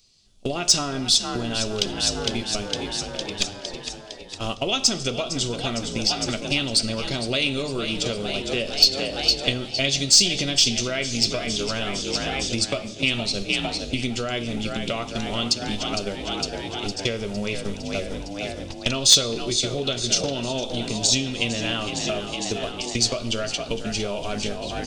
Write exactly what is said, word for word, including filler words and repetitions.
A lot of times when I was, uh, a lot of times the buttons were kind of these kind of panels, and they were kind of laying over each other like this. And as you can see, you can actually drag these buttons around, these button panels, and you can drag them, you can dock them onto each other, and tear them away from each other. And also, if you hold down Control and Alt, you can zoom in and out of the buttons. These buttons are actually OpenGL objects.